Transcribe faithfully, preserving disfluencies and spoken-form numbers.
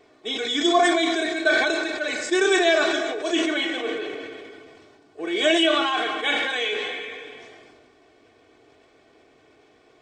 நீங்கள் இதுவரை வைத்திருக்கின்ற கருத்துக்களை சிறிது நேரத்திற்கு ஒதுக்கி வைத்துவிட்டு ஒரு எளியவனாக கேட்கிறேன்.